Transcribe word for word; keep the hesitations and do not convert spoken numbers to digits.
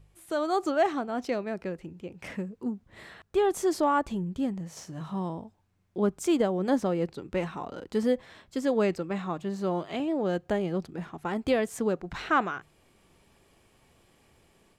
什么都准备好，然后结果没有给我停电，可恶。第二次说要停电的时候，我记得我那时候也准备好了，就是就是我也准备好，就是说，哎，我的灯也都准备好，反正第二次我也不怕嘛。